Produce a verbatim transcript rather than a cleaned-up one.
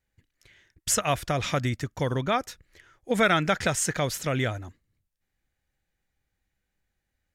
b'saqaf tal-ħadid ikkorrugat u veranda klassika Awstraljana.